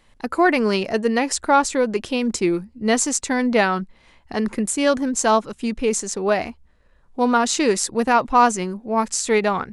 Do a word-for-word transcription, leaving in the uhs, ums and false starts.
Accordingly, at the next crossroad they came to, Nessus turned down and concealed himself a few paces away, while Malchus, without pausing, walked straight on.